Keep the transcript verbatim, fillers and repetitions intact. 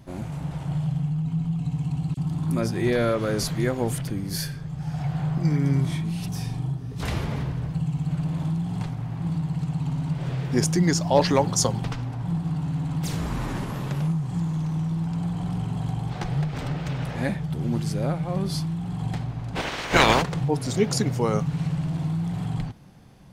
Also eher bei das Wehrhof-Tries. Hm. Das Ding ist arschlangsam. Hä? Da oben ist auch ein Haus? Ja. Hast du das nicht gesehen vorher?